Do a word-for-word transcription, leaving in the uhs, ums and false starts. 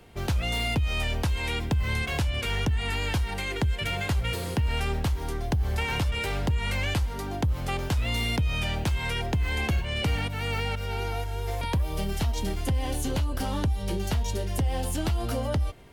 In touch mit der Zukunft, in touch mit der Zukunft.